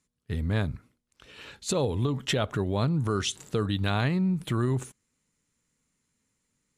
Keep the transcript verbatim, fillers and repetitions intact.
Amen. So, Luke chapter one, verse thirty-nine through